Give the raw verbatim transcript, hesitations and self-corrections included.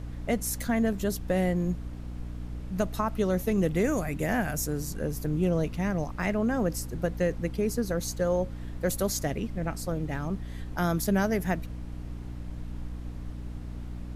it's kind of just been the popular thing to do, I guess, is, is to mutilate cattle. I don't know. It's but the the cases are still they're still steady. They're not slowing down. Um, so now they've had